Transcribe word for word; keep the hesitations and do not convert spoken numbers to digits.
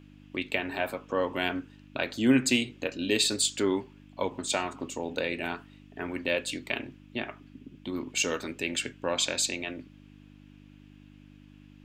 We can have a program like Unity that listens to open sound control data, and with that you can yeah, do certain things with processing and